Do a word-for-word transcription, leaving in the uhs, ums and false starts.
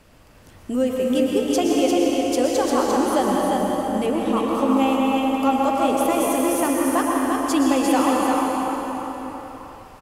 Ngươi phải kiên quyết tranh biệt, chớ cho họ thắng dần dần. Nếu họ không nghe, con có thể sai sứ sang phương Bắc trình bày rõ.